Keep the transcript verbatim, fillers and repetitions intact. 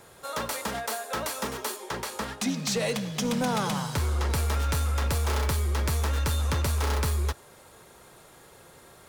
D J Tuna.